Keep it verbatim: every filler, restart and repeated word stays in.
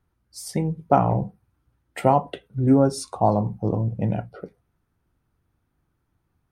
Sing Pao dropped Luer's column alone in April.